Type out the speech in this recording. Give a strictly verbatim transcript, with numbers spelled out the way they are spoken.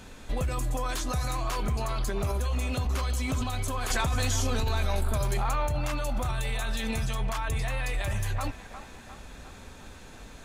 With a Porsche like I'm Obi-Wan Kenobi. Don't need no court to use my torch. I've been shooting like I'm Kobe. I don't need nobody, I just need your body. Ay, ay, ay. I'm